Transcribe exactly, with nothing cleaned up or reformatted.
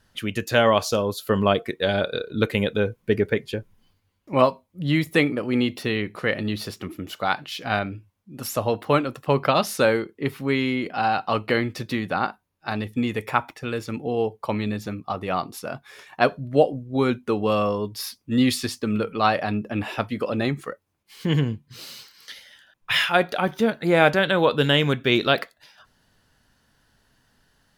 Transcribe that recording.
Should we deter ourselves from like uh, looking at the bigger picture? Well, you think that we need to create a new system from scratch. Um, that's the whole point of the podcast. So if we uh, are going to do that, and if neither capitalism or communism are the answer, uh, what would the world's new system look like? And, and have you got a name for it? I, I don't, yeah, I don't know what the name would be. Like,